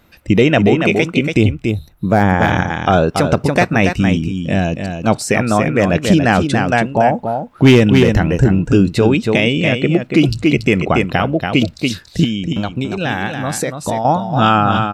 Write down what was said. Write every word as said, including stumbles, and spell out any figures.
Thì đấy là bốn cái cách kiếm tiền. tiền. Và, và ở trong ở tập podcast này thì, thì uh, Ngọc sẽ Ngọc nói sẽ về là khi nào chúng ta có quyền, quyền để thẳng thừng từ chối cái cái, cái booking, cái, cái tiền quảng cáo booking, thì Ngọc nghĩ là nó sẽ có